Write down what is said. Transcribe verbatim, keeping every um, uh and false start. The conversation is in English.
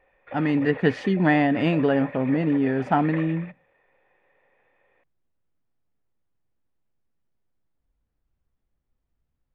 I mean, because she ran England for many years. How many?